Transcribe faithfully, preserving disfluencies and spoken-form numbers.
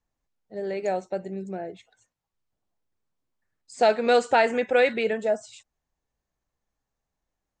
É legal, os Padrinhos Mágicos. Só que meus pais me proibiram de assistir.